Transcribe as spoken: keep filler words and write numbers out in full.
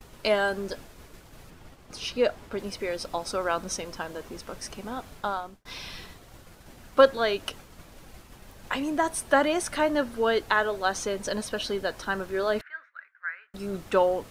and she got Britney Spears also around the same time that these books came out. Um, but like, I mean, that's that is kind of what adolescence, and especially that time of your life, feels like, right? You don't